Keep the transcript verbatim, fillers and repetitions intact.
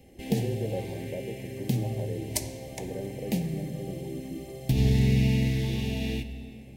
de la Hermandad de Jesús Nazareno, de gran tradición en el municipio.